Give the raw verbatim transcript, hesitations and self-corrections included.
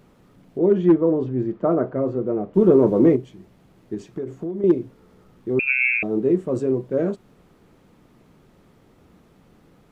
Hoje vamos visitar a Casa da Natura novamente. Esse perfume eu andei fazendo o teste.